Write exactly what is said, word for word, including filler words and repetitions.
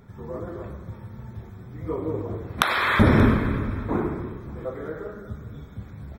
You go, go.